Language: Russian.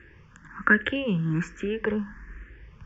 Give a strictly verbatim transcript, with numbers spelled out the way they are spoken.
а какие есть игры